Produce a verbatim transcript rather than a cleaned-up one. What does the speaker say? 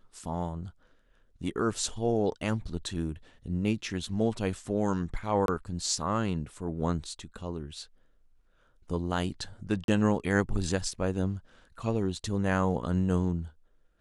fawn. The earth's whole amplitude and nature's multiform power consigned for once to colors. The light, the general air possessed by them, colors till now unknown.